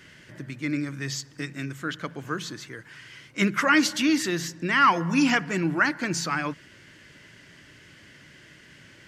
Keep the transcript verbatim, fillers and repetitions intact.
At the beginning of this, in the first couple verses here. In Christ Jesus, now we have been reconciled.